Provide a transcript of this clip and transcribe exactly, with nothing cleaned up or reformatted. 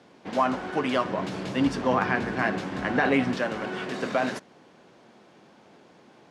one for the other. They need to go hand in hand. And that, ladies and gentlemen, is the balance.